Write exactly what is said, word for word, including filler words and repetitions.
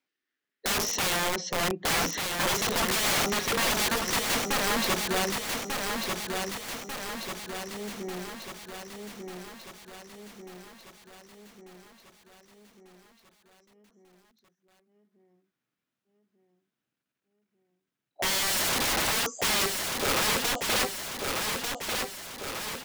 Eu sei, eu sei, então, eu sei, eu sei, eu sei, eu sei,